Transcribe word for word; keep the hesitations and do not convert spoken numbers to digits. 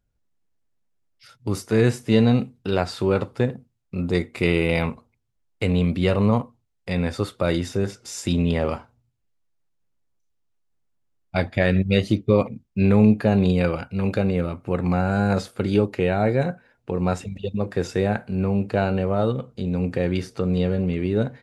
Ustedes tienen la suerte de que en invierno en esos países sí nieva. Acá en México nunca nieva, nunca nieva. Por más frío que haga, por más invierno que sea, nunca ha nevado y nunca he visto nieve en mi vida.